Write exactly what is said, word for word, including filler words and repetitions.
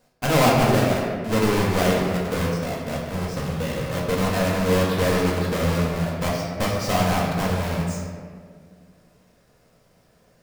I know a lot of people that literally write and record stuff like almost every day. Like they don't have any lyrics ready, they just go and bust, bust a song out in twenty minutes.